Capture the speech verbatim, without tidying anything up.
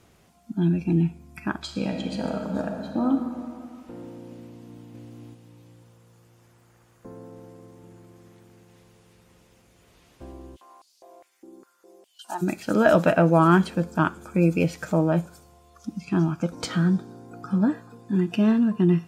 And we're going to catch the edges a little bit as well. So I mix a little bit of white with that previous colour. It's kind of like a tan colour. And again, we're going to